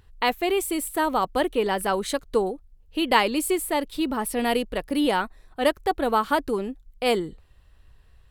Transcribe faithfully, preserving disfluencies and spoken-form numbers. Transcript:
ॲफेरेसिसचा वापर केला जाऊ शकतो, ही डायलिसिससारखी भासणारी प्रक्रिया रक्तप्रवाहातून एल.